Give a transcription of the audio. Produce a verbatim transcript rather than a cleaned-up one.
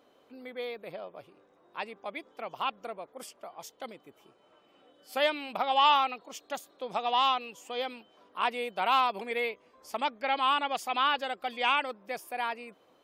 विवेद है वही। आज पवित्र भाद्रव कृष्ण अष्टमी तिथि, स्वयं भगवान कृष्णस्तु भगवान स्वयं आज धरा भूमि रे समग्र मानव समाज कल्याण उद्देश्य आज